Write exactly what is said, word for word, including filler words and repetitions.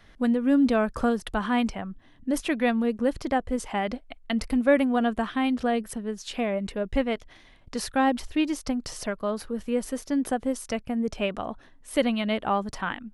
When the room door closed behind him, Mister Grimwig lifted up his head, and converting one of the hind legs of his chair into a pivot, described three distinct circles with the assistance of his stick and the table, sitting in it all the time.